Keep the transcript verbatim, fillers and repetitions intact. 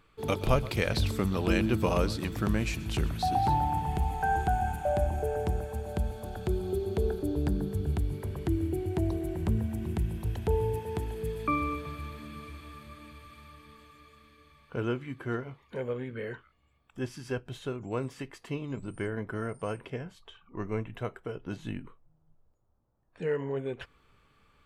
A podcast from the Land of Oz Information Services. I love you, Kura. I love you, Bear. This is episode one sixteen of the Bear and Kura podcast. We're going to talk about the zoo. There are more than